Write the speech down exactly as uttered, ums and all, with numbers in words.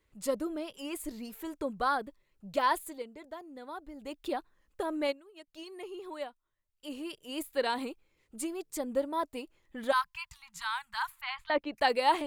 ਜਦੋਂ ਮੈਂ ਇਸ ਰੀਫਿਲ ਤੋਂ ਬਾਅਦ ਗੈਸ ਸਿਲੰਡਰ ਦਾ ਨਵਾਂ ਬਿੱਲ ਦੇਖਿਆ ਤਾਂ ਮੈਨੂੰ ਯਕੀਨ ਨਹੀਂ ਹੋਇਆ! ਇਹ ਇਸ ਤਰ੍ਹਾਂ ਹੈ ਜਿਵੇਂ ਚੰਦਰਮਾ 'ਤੇ ਰਾਕੇਟ ਲਿਜਾਣ ਦਾ ਫੈਸਲਾ ਕੀਤਾ ਗਿਆ ਹੈ!